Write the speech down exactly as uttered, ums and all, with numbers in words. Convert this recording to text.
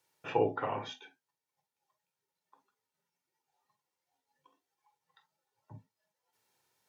forecast.